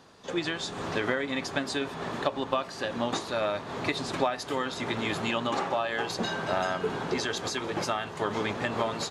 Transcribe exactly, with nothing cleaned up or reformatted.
Tweezers. They're very inexpensive, a couple of bucks at most uh, kitchen supply stores. You can use needle nose pliers. Um, these are specifically designed for moving pin bones.